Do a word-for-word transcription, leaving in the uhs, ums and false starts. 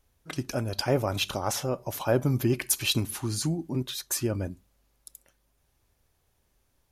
Nuuk liegt an der Taiwanstraße auf halbem Weg zwischen Fuzhou und Xiamen.